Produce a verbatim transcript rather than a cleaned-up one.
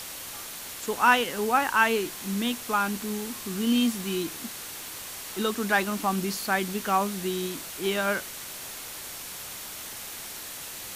So I why I make plan to release the electrodiagram from this side, because the air